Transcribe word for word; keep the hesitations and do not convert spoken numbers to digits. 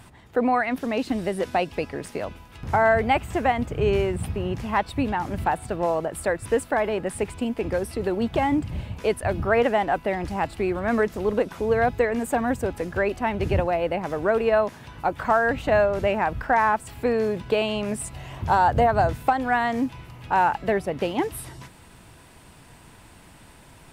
For more information, visit Bike Bakersfield. Our next event is the Tehachapi Mountain Festival that starts this Friday the sixteenth and goes through the weekend. It's a great event up there in Tehachapi. Remember, it's a little bit cooler up there in the summer, so it's a great time to get away. They have a rodeo, a car show, they have crafts, food, games, uh, they have a fun run, uh, there's a dance.